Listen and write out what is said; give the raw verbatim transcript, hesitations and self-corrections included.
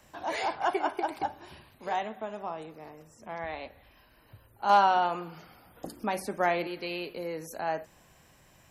Right in front of all you guys. All right. Um, my sobriety date is uh,